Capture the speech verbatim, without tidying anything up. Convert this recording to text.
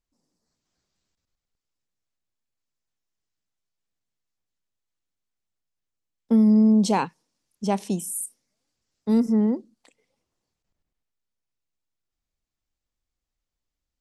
Hum, já, já fiz. Uhum.